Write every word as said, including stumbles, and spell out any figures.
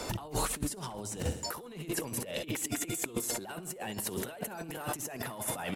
Auch für zu Hause. Krone Hits und der X X X Plus laden Sie ein zu drei Tagen gratis Einkauf beim